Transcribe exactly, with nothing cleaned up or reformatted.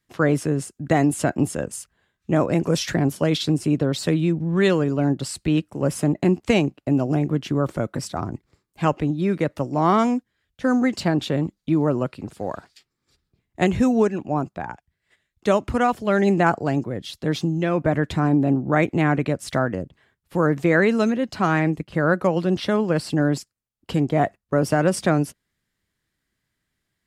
phrases, then sentences. No English translations either, so you really learn to speak, listen, and think in the language you are focused on, helping you get the long-term retention you are looking for. And who wouldn't want that? Don't put off learning that language. There's no better time than right now to get started. For a very limited time, the Kara Goldin Show listeners can get Rosetta Stone's